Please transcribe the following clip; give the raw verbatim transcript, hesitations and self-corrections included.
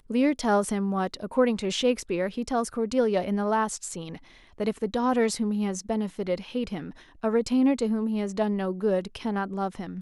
Lear tells him what, according to Shakespeare, he tells Cordelia in the last scene, that if the daughters whom he has benefited hate him, a retainer to whom he has done no good cannot love him.